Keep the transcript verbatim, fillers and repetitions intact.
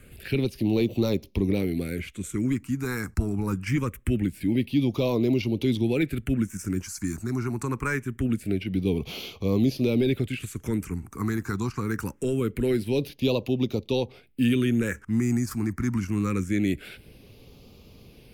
hrvatskim late night programima je što se uvijek ide povlađivati publici. Uvijek idu kao ne možemo to izgovoriti jer publici se neće svidjeti. Ne možemo to napraviti jer publici neće biti dobro. Uh, mislim da je Amerika otišla sa kontrom. Amerika je došla i rekla ovo je proizvod, htjela publika to ili ne. Mi nismo ni približno na razini